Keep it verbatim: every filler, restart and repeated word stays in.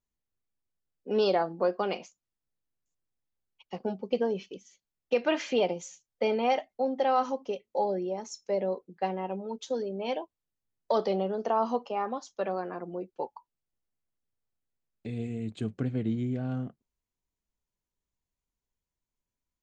Mira, voy con esto. Esta es un poquito difícil. ¿Qué prefieres? ¿Tener un trabajo que odias pero ganar mucho dinero o tener un trabajo que amas pero ganar muy poco? Eh, yo preferiría